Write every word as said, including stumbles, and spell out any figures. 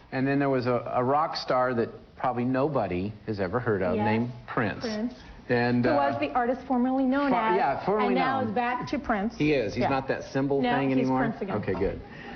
And then there was a, a rock star that probably nobody has ever heard of, yes. named Prince. Prince. And, Who uh, was the artist formerly known for, as, yeah, formerly and now known. is back to Prince. He is. He's yeah. not that symbol no, thing anymore? He's Prince again. Okay, good.